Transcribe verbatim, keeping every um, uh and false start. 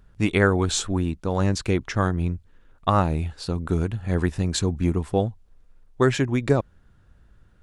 The air was sweet, the landscape charming. I, so good, everything so beautiful. Where should we go?